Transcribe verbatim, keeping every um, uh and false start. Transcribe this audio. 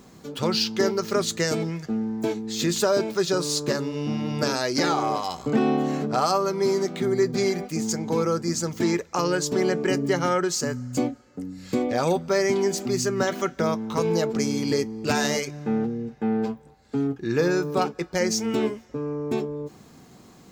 Torsken och frosken kyssa ut för kiosken, ja. Alle mine kule dyr, de som går og de som flyr, alle smilebredt, jeg har du sett. Jeg håper ingen spiser meg, for da kan jeg bli litt lei. Løva i peisen